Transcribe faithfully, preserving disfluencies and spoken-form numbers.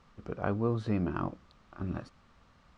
But I will zoom out and let's